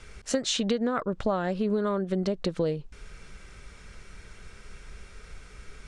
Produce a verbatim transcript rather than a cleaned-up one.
Since she did not reply, he went on vindictively.